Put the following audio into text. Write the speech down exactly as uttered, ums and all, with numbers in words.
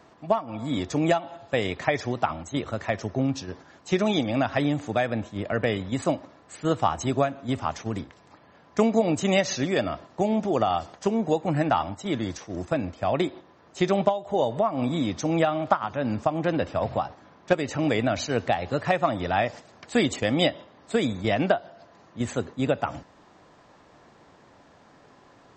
妄议中央，被开除党籍和开除公职，其中一名呢还因腐败问题而被移送司法机关依法处理。中共今年十月呢公布了《中国共产党纪律处分条例》，其中包括妄议中央大政方针的条款，这被称为呢是改革开放以来最全面、最严的一次一个党。